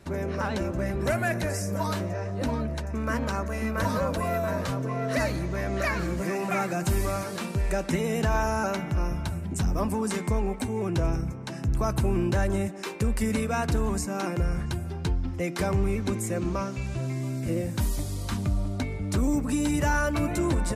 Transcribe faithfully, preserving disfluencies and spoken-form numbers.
Remix. Man away, man away, man away. Agatima gatera nzaba mvuze ko ngukunda twakundanye tukiri bato sana reka nkwibutse ma tubwira n'utuje